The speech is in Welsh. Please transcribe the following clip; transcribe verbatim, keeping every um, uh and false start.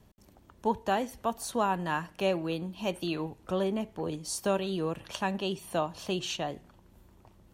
Bwdaeth Botswana gewyn heddiw glyn ebwy storïwr Llangeitho Lleisiau.